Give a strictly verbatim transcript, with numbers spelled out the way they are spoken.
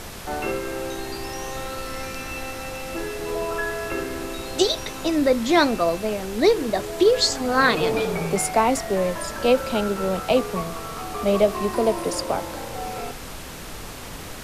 Deep in the jungle, there lived a fierce lion. The sky spirits gave Kangaroo an apron made of eucalyptus bark.